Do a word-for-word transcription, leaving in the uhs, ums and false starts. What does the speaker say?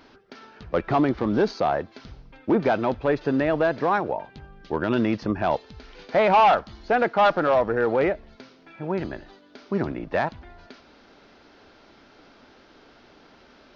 But coming from this side, we've got no place to nail that drywall. We're going to need some help. Hey, Harv, send a carpenter over here, will you? Hey, wait a minute. We don't need that.